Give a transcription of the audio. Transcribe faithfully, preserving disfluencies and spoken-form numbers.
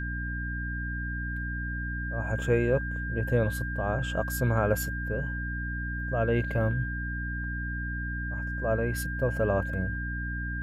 راح اشيك ميتين وستة عشر اقسمها على ستة تطلع لي كم؟ راح تطلع لي ستة وثلاثين.